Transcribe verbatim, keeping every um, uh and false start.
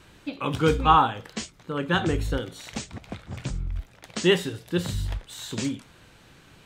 a goodbye. So, like, that makes sense. This is, this is sweet.